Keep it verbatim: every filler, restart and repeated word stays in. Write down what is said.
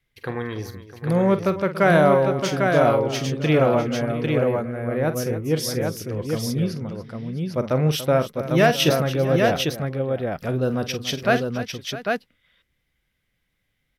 Коммунизм. Ну, это такая, ну, это очень, такая да, очень утрированная, утрированная вариация, версия этого коммунизма, коммунизма, потому что, потому я, честно говоря, я, честно говоря, когда начал читать, когда начал читать,